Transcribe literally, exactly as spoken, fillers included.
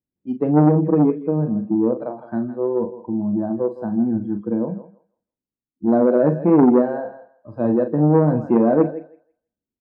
Y tengo un buen proyecto en el que llevo trabajando como ya dos años, yo creo. La verdad es que ya, o sea, ya tengo ansiedad de